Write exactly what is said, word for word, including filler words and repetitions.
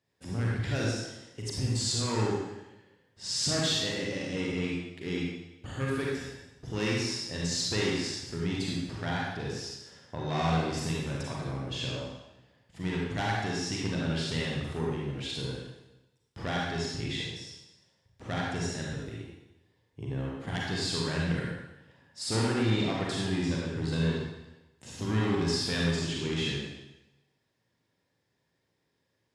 Learn because it's been so, such a, a, a perfect place and space for me to practice a lot of these things that I talk about on the show. For me to practice seeking to understand before being understood. Practice patience. Practice empathy. You know, practice surrender. So many opportunities have been presented through this family situation.